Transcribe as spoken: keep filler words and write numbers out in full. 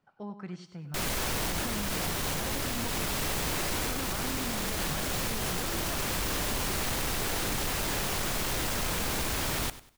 お送りしています。